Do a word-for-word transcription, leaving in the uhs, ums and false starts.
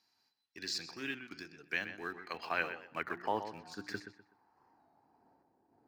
It is included within the Van Wert, Ohio Micropolitan Statistical